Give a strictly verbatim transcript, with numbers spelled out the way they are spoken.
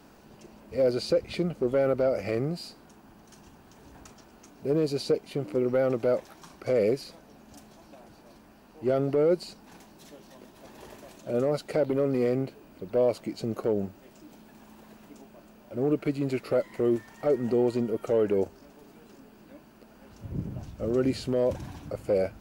It has a section for roundabout hens, then there's a section for the roundabout pairs, young birds, and a nice cabin on the end for baskets and corn. And all the pigeons are trapped through open doors into a corridor. A really smart affair.